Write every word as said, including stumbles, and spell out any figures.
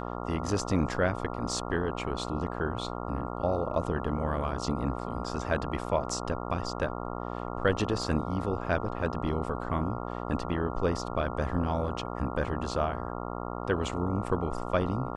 the existing traffic in spirituous liquors and in all other demoralizing influences had to be fought step by step. Prejudice and evil habit had to be overcome and to be replaced by better knowledge and better desire. There was room for both fighting